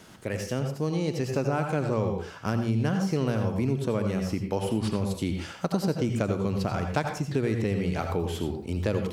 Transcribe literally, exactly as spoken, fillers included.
Kresťanstvo nie je cesta zákazov, ani násilného vynúcovania si poslušnosti, a to sa týka dokonca aj tak citlivej témy, akou sú interrupty.